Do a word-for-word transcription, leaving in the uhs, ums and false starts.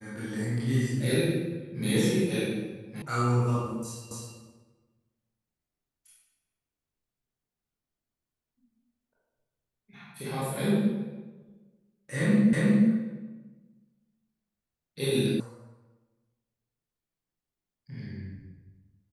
بالإنجليزي. حلو. ماشي حلو. أول غلط. في حرف ال. إم إم. ال. مم.